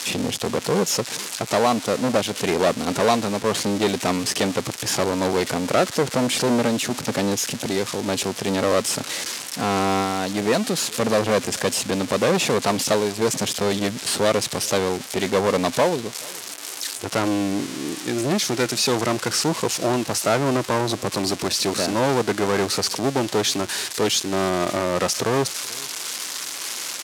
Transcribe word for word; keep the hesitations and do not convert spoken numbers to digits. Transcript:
что готовится. Аталанта, ну даже три, ладно. Аталанта на прошлой неделе там с кем-то подписала новые контракты, в том числе Миранчук наконец-таки приехал, начал тренироваться. А Ювентус продолжает искать себе нападающего. Там стало известно, что Суарес поставил переговоры на паузу. Да там, знаешь, вот это все в рамках слухов. Он поставил на паузу, потом запустил да. снова, договорился с клубом, точно, точно э, расстроился.